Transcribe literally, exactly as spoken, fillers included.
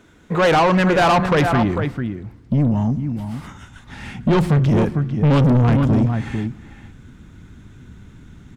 Great, I'll remember that. I'll pray for you. I'll pray for you. You won't. You won't. You'll forget, You'll forget more than likely. More than likely.